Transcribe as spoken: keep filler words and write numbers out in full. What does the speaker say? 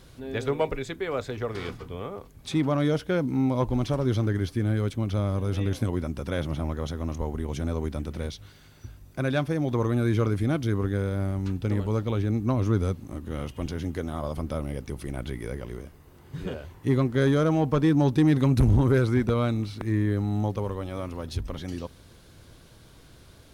Des d'un bon principi va ser Jordi Díaz, tu, no? Sí, bueno, jo és que al començar a Ràdio Santa Cristina, jo vaig començar a Ràdio Santa Cristina el vuitanta-tres, me sembla que va ser quan es va obrir el gener del vuitanta-tres. En allà em feia molta vergonya dir Jordi Finazzi, perquè tenia por que la gent... No, és veritat, que es pensessin que anava de fantasma aquest tio Finazzi aquí de què li ve. Yeah. I com que jo era molt petit, molt tímid, com tu m'ho havies dit abans, i amb molta vergonya, doncs vaig prescindir del...